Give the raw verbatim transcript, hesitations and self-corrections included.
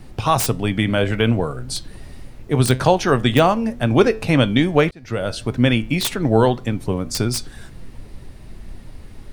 possibly be measured in words. It was a culture of the young, and with it came a new way to dress with many Eastern world influences.